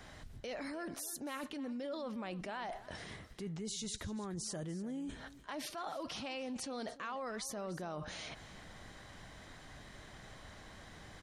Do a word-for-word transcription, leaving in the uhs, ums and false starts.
It hurt smack in the middle of my gut. Did this just come on suddenly? I felt okay until an hour or so ago.